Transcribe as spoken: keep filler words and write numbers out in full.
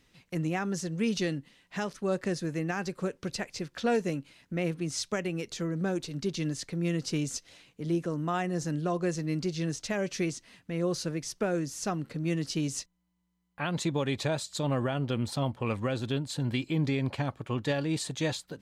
In the Amazon region, health workers with inadequate protective clothing may have been spreading it to remote indigenous communities. Illegal miners and loggers in indigenous territories may also have exposed some communities. Antibody tests on a random sample of residents in the Indian capital Delhi suggest that